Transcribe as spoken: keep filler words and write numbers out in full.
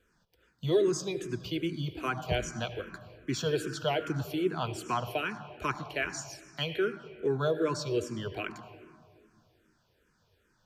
You're listening to the P B E Podcast Network. Be sure to subscribe to the feed on Spotify, Pocket Casts, Anchor, or wherever else you listen to your podcast.